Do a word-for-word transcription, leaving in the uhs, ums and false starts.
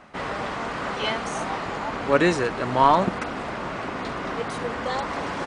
Yes. What is it? A mall? It's with that.